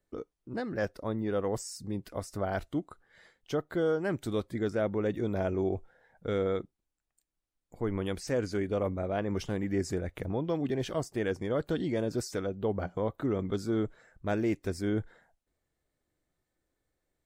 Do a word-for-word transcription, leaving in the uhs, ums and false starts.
nem lett annyira rossz, mint azt vártuk, csak nem tudott igazából egy önálló hogy mondjam, szerzői darabbá válni, most nagyon idézőlekkel mondom, ugyanis azt érezni rajta, hogy igen, ez össze lett dobálva a különböző, már létező